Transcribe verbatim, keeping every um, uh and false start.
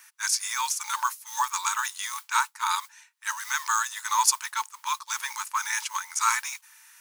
That's yields, the number four, the letter U dot com. And remember, you can also pick up the book, Living with Financial Anxiety.